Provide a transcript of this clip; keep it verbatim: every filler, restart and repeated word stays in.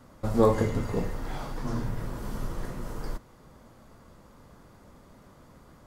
Veľké peklo.